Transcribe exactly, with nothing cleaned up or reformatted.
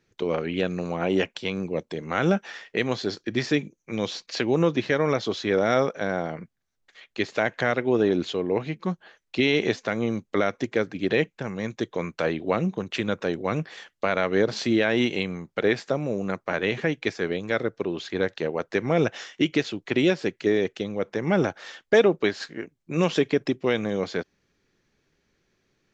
Todavía no hay aquí en Guatemala. Hemos, es- dicen, nos, según nos dijeron la sociedad ah, que está a cargo del zoológico, que están en pláticas directamente con Taiwán, con China Taiwán, para ver si hay en préstamo una pareja y que se venga a reproducir aquí a Guatemala y que su cría se quede aquí en Guatemala. Pero pues eh, no sé qué tipo de negociación